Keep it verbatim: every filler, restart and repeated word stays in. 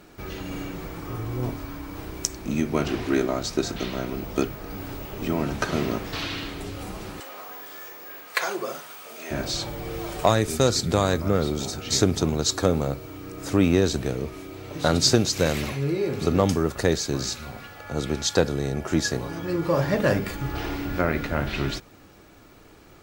What? You won't have realised this at the moment, but you're in a coma. Coma? Yes. I first diagnosed symptomless coma three years ago, and since then, the number of cases has been steadily increasing. I haven't even got a headache. Very characteristic.